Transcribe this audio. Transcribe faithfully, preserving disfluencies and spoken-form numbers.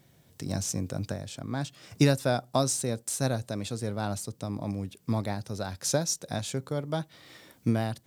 ilyen szinten teljesen más. Illetve azért szerettem, és azért választottam amúgy magát az Access-t első körbe, mert